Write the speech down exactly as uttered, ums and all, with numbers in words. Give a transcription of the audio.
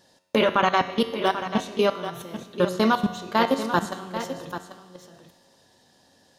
Pero para la película no se dio a conocer, los temas musicales pasaron desapercibidos.